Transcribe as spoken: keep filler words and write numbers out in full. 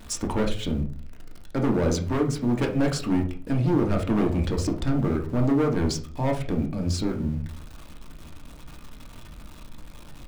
It's the question. Otherwise, Briggs will get next week, and he will have to wait until September, when the weather's often uncertain.